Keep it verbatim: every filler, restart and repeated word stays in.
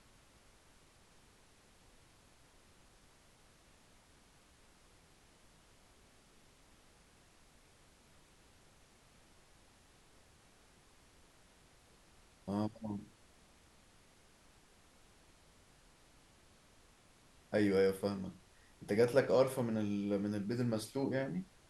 اه. ايوه ايوه فاهمك. انت جات لك قرفة من ال... من البيض المسلوق يعني؟